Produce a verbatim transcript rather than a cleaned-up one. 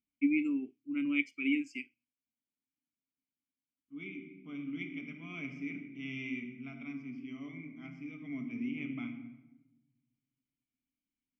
vivido una nueva experiencia. Luis, pues Luis, ¿qué te puedo decir? Eh, la transición ha sido, como te dije, va.